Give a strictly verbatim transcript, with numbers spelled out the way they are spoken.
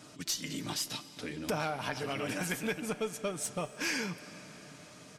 打ち入りましたというのが始まるんですね。そうそうそう。